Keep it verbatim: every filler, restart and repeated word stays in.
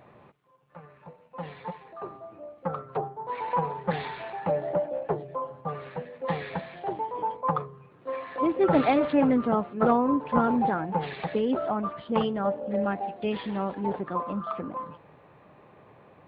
This is an entertainment of long drum dance based on playing of the traditional musical instruments.